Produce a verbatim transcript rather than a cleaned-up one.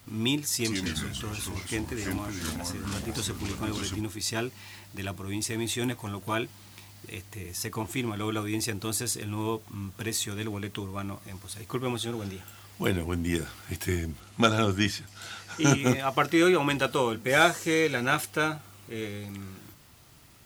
mil cien pesos. Todo es urgente, digamos, hace un ratito se publicó en el boletín oficial de la provincia de Misiones, con lo cual este, se confirma luego la audiencia entonces el nuevo precio del boleto urbano en Posadas. Disculpe, señor, buen día. Bueno, buen día. Este, mala noticia. Y eh, a partir de hoy aumenta todo, el peaje, la nafta... Eh,